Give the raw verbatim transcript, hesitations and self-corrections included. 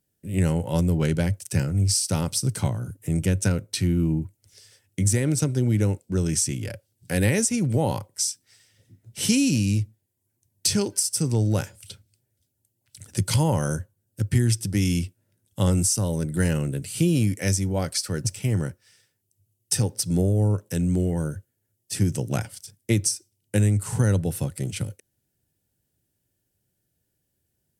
you know, on the way back to town, he stops the car and gets out to examine something we don't really see yet. And as he walks, he tilts to the left. The car appears to be on solid ground. And he, as he walks towards camera, tilts more and more to the left. It's an incredible fucking shot.